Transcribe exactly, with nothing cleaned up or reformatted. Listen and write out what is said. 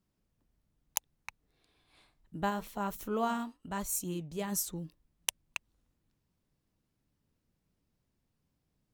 Bafafloa basie biaso.